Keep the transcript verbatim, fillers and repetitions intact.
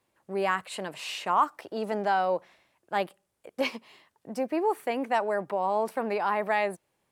reaction of shock, even though, like, do people think that we're bald from the eyebrows?